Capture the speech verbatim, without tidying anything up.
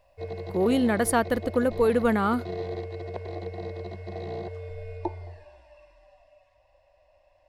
கோயில் நட சாத்துறதுக்குள்ள போயிடுவனா?